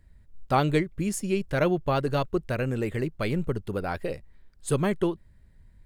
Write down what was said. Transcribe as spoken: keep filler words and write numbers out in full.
தாங்கள் பிசிஐ தரவுப் பாதுகாப்புத் தரநிலைகளைப் பயன்படுத்துவதாக சொமாட்டோ